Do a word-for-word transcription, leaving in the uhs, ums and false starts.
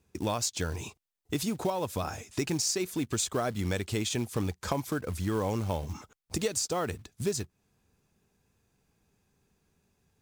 weight loss journey. If you qualify, they can safely prescribe you medication from the comfort of your own home. To get started, visit